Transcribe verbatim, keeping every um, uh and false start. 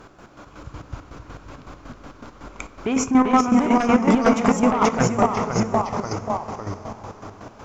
Песня «Девочка, девочка, девочка».